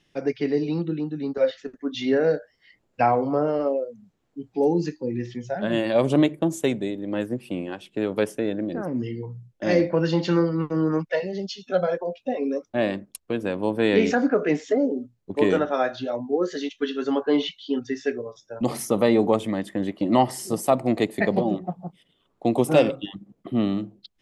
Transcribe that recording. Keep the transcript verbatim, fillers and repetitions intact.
que ele é lindo, lindo, lindo. Eu acho que você podia dar uma, um close com ele, assim, sabe? É, eu já meio que cansei dele, mas enfim, acho que vai ser ele Ah, mesmo. amigo. É, É, e quando a gente não, não, não tem, a gente trabalha com o que tem, né? é, pois é, vou ver E aí, aí. sabe o que eu pensei? O Voltando a quê? falar de almoço, a gente podia fazer uma canjiquinha, não sei se você gosta. Nossa, velho, eu gosto demais de canjiquinha. Nossa, sabe com o que que fica bom? Com costelinha. Ah, Hum.